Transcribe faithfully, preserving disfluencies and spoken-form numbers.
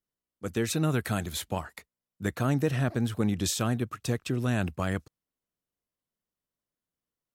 But there's another kind of spark, the kind that happens when you decide to protect your land by a